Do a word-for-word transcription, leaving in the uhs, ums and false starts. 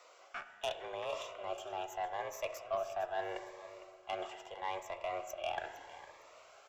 eight May nineteen ninety-seven, six oh seven and fifty-nine seconds A M